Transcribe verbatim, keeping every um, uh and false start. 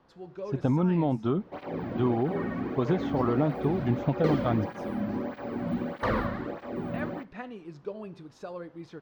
C'est un monument de de haut, posé sur le linteau d'une fontaine en granit.